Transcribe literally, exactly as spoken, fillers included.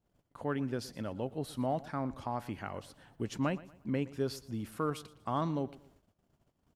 recording this in a local small town coffee house, which might make this the first on location